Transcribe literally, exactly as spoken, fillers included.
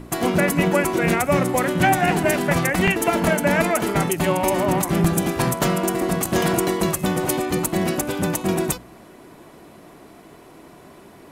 Un técnico entrenador, porque desde pequeñito aprenderlo es la misión.